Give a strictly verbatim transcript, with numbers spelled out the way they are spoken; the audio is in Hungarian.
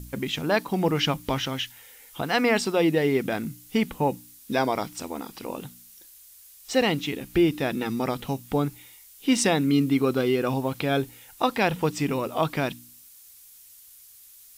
és a leghumorosabb pasas. Ha nem érsz oda idejében, hip-hop, lemaradsz a vonatról. Szerencsére Péter nem marad hoppon, hiszen mindig odaér, ahova kell, akár fociról, akár